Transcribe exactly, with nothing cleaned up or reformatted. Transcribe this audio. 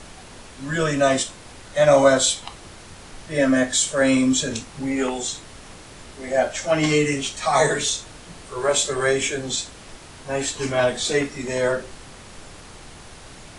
really nice N O S B M X frames and wheels. We have twenty-eight inch tires for restorations. Nice pneumatic safety there.